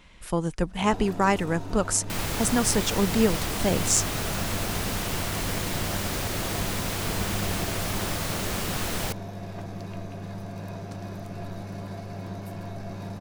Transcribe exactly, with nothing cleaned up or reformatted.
that the happy writer of books has no such ordeal to face.